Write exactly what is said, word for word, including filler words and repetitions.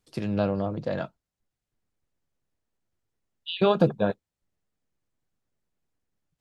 来てるんだろうな、みたいな。翔太って